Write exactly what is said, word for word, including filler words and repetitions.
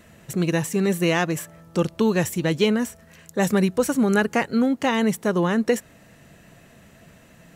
las migraciones de aves, tortugas y ballenas, las mariposas monarca nunca han estado antes